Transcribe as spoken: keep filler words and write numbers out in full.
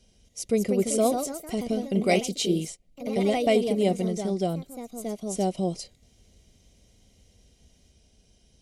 Sprinkle with salt, pepper and grated cheese and let bake in the oven until done. Serve hot.